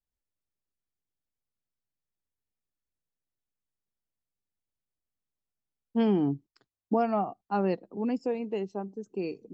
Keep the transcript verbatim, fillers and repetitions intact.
Mm. Bueno, a ver, una historia interesante es que